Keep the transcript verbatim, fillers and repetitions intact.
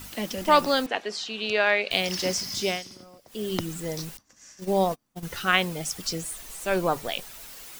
problems at the studio and just general ease and warmth and kindness, which is so lovely.